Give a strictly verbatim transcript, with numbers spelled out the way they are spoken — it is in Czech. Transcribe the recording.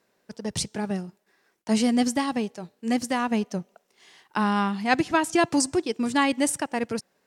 pro tebe připravil. Takže nevzdávej to, nevzdávej to. A já bych vás chtěla povzbudit, možná i dneska tady prostě